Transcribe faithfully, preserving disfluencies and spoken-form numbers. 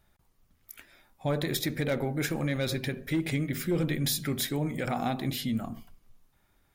Heute ist die Pädagogische Universität Peking die führende Institution ihrer Art in China.